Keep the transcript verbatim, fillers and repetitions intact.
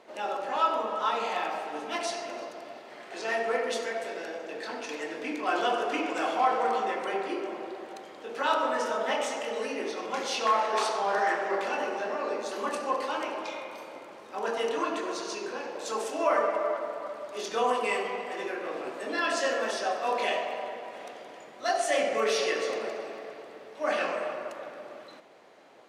Now, the problem I have with Mexico, because I have great respect for the, the country and the people. I love the people. They're hardworking. They're great people. The problem is the Mexican leaders are much sharper, smarter, and more cunning than our leaders. They're much more cunning. And what they're doing to us is incredible. So Ford is going in, and they're going to build it. And now I said to myself, okay, let's say Bush gets elected, or Hillary.